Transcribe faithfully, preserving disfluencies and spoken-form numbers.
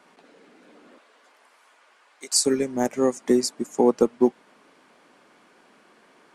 It's only a matter of days before the book